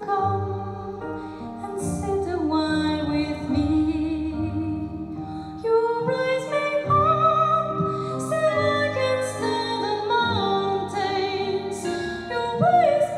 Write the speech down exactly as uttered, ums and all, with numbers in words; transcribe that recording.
Come and sit a while with me. Your eyes may hope, so I can stir the mountains. Your eyes